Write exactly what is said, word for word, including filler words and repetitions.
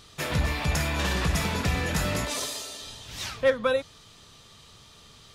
Hey everybody.